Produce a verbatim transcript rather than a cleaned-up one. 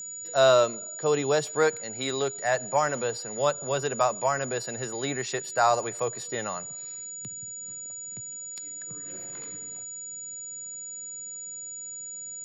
Um, Cody Westbrook, and he looked at Barnabas, and what was it about Barnabas and his leadership style that we focused in on?